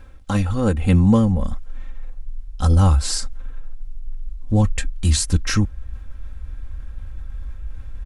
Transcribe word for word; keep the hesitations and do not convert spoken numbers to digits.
I heard him murmur, "Alas, what is the truth?"